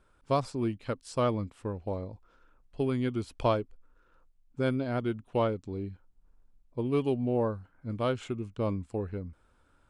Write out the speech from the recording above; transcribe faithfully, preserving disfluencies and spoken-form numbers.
Vasily kept silent for a while, pulling at his pipe, then added quietly, "A little more, and I should have done for him."